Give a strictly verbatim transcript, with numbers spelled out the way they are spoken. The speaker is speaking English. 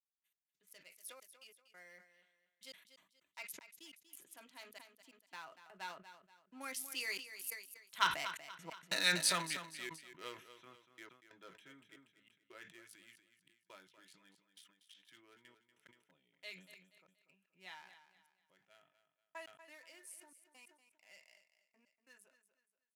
specific stories or just, just expertise. Sometimes I think about about more serious topics. And some you, you, uh, some you end up too get new ideas that you utilized recently when you switched to a new family. Exactly. Yeah. Like that. But there is something, uh, and this is